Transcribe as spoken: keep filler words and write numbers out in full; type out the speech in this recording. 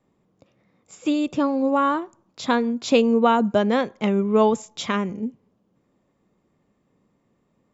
See Tiong Wah, Chan Cheng Wah Bernard and Rose Chan.